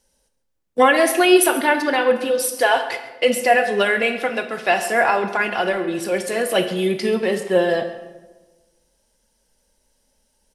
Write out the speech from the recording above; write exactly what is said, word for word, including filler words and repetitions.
Honestly, sometimes when I would feel stuck, instead of learning from the professor, I would find other resources. Like YouTube is the